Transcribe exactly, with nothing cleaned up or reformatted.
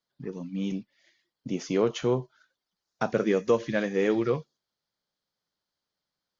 de dos mil dieciocho. Ha perdido dos finales de Euro.